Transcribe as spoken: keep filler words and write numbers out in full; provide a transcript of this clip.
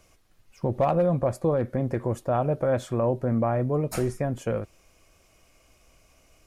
Suo padre è un pastore pentecostale presso la Open Bible Christian Church.